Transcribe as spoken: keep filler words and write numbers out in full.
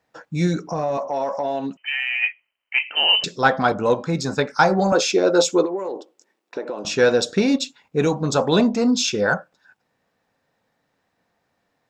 you uh, are on like my blog page and think, I want to share this with the world. Click on share this page. It opens up LinkedIn Share.